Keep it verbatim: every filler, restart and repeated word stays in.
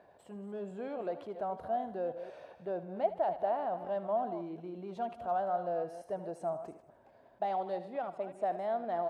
C'est une mesure là, qui est en train de, de mettre à terre vraiment les, les, les gens qui travaillent dans le système de santé. Bien, on a vu en fin de semaine,